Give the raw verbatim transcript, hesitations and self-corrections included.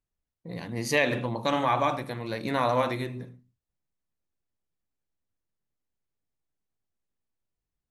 يعني زعلت، هما كانوا مع بعض كانوا لايقين على بعض جدا.